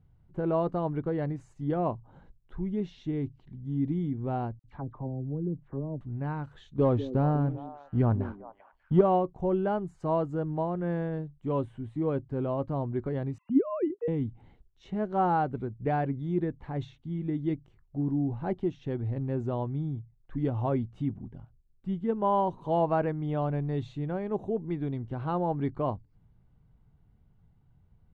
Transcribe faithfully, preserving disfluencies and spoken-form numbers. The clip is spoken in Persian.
اطلاعات آمریکا یعنی سیا توی شکلگیری و تکامل پراپ نقش داشتن یا نه، یا کلا سازمان جاسوسی و اطلاعات آمریکا یعنی سی آی ای چقدر درگیر تشکیل یک گروهک شبه نظامی توی هایتی بودن. دیگه ما خاور میانه نشینا اینو خوب میدونیم که هم آمریکا